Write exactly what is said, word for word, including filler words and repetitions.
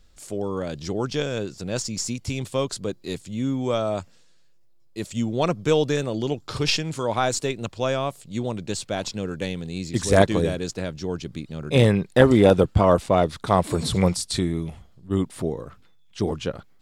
for uh, Georgia. It's an S E C team, folks, but if you uh, if you want to build in a little cushion for Ohio State in the playoff, you want to dispatch Notre Dame, and the easiest exactly. way to do that is to have Georgia beat Notre Dame. And every other Power Five conference wants to root for Georgia.